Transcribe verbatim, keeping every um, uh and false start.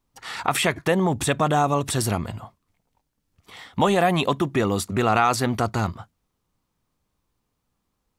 Avšak ten mu přepadával přes rameno. Moje ranní otupělost byla rázem ta tam.